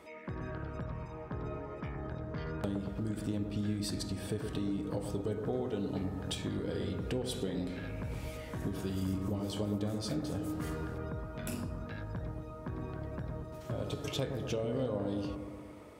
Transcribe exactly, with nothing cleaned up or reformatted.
I moved the M P U sixty fifty off the breadboard and onto a door spring with the wires running down the centre. Uh, to protect the gyro, I